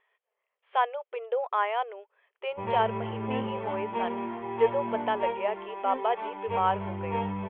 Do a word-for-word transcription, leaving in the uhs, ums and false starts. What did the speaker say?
ਸਾਨੂੰ ਪਿੰਡੋਂ ਆਇਆਂ ਨੂੰ ਤਿੰਨ ਚਾਰ ਮਹੀਨੇ ਹੀ ਹੋਏ ਸਨ ਜਦੋਂ ਪਤਾ ਲੱਗਿਆ ਕਿ ਬਾਬਾ ਜੀ ਬਿਮਾਰ ਹੋ ਗਏ।